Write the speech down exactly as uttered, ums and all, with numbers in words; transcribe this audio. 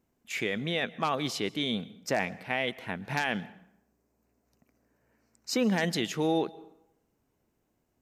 全面贸易协定展开谈判。信函指出，